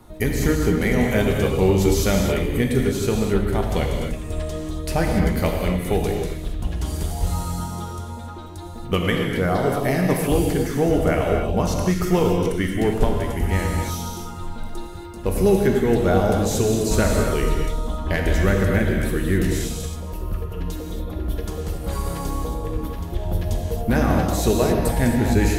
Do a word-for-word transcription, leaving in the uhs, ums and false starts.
Insert the male end of the hose assembly into the cylinder coupling. Tighten the coupling fully. The main valve and the flow control valve must be closed before pumping begins. The flow control valve is sold separately and is recommended for use. Now, select and position